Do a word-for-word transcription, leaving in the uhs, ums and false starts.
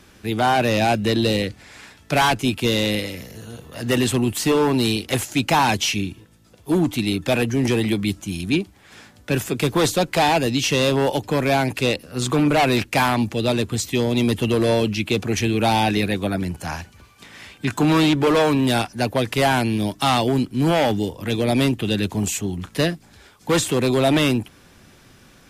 Arrivare a delle pratiche, a delle soluzioni efficaci, utili per raggiungere gli obiettivi. Perché questo accada, dicevo, occorre anche sgombrare il campo dalle questioni metodologiche, procedurali e regolamentari. Il Comune di Bologna da qualche anno ha un nuovo regolamento delle consulte. Questo regolamento